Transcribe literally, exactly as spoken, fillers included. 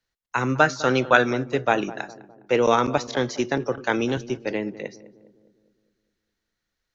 Ambas son igualmente válidas, pero ambas transitan por caminos diferentes.